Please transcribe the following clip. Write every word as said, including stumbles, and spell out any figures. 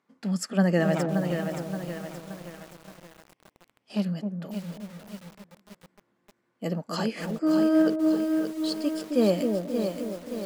トも作らなきゃダメ、作らなきゃダメ、作らなきゃダメ、作らなきゃダメ。ヘルメット。いやでも回復してきて。